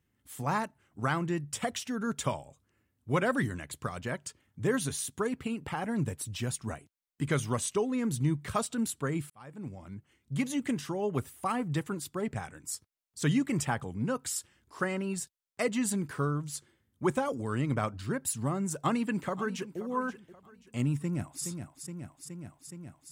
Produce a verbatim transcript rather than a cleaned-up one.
Flat, rounded, textured, or tall. Whatever your next project, there's a spray paint pattern that's just right. Because Rust-Oleum's new Custom Spray five in one gives you control with five different spray patterns. So you can tackle nooks, crannies, edges, and curves without worrying about drips, runs, uneven coverage, uneven coverage or coverage, anything else. Anything else. Anything else. Anything else.